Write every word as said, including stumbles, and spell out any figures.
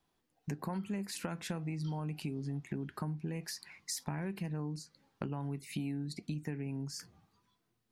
The complex structure of these molecules include complex spiroketals along with fused ether rings.